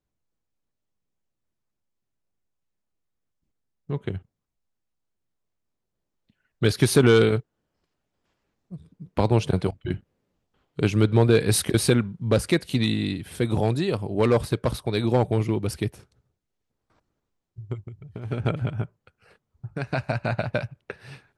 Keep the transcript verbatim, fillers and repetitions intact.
OK. Mais est-ce que c'est le... Pardon, je t'ai interrompu. Euh, Je me demandais, est-ce que c'est le basket qui les fait grandir ou alors c'est parce qu'on est grand qu'on joue au basket?